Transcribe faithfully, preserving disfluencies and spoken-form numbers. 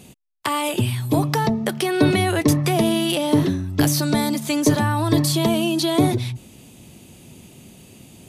I woke up, look in the mirror today, yeah. Got so many things that I wanna change, and